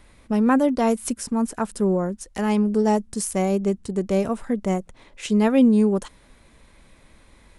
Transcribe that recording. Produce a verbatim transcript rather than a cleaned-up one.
My mother died six months afterwards, and I am glad to say that to the day of her death, she never knew what